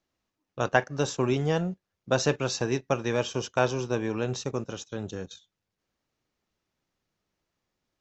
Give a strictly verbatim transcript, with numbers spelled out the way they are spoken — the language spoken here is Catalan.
L'atac de Zurinyant va ser precedit per diversos casos de violència contra estrangers.